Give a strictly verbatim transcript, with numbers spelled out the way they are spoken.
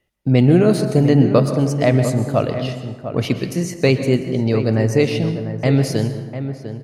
Menounos attended Boston's Emerson College, where she participated in the organization Emerson